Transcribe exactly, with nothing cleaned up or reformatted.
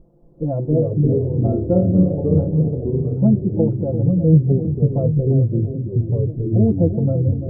They are there to make my judgment or twenty-four seven, three hundred sixty-five days a week. All take a moment